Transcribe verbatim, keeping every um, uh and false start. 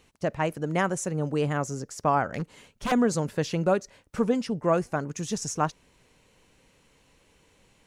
to pay for them. Now they're sitting in warehouses expiring. Cameras on fishing boats. Provincial Growth Fund, which was just a slush